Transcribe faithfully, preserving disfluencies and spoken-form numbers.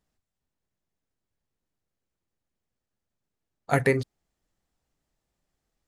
Attention.